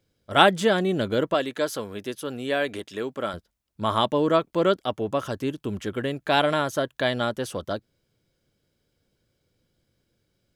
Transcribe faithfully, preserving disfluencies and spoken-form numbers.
राज्य आनी नगरपालिका संहितेचो नियाळ घेतले उपरांत, महापौराक परत आपोवपाखातीर तुमचेकडेन कारणां आसात काय ना तें स्वताक